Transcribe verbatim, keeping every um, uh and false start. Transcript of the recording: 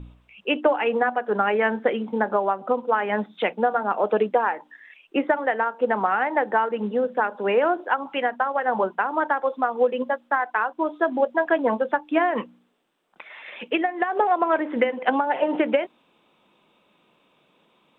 Ito ay napatunayan sa isinagawang compliance check ng mga otoridad. Isang lalaki naman na galing New South Wales ang pinatawa ng multa matapos mahuling nagtatago sa boot ng kanyang sasakyan. Ilan lamang ang mga resident ang mga insidente